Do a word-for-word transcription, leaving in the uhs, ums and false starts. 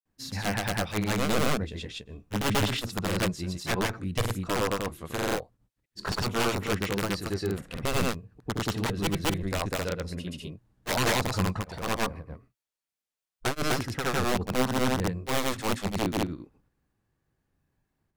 have high rejection. Rejections for those entities will likely be difficult to fulfill. It's controversial legislative campaign, which was with twenty seventeen, but also come to harm him. I was terrible with Northern in twenty twenty-two.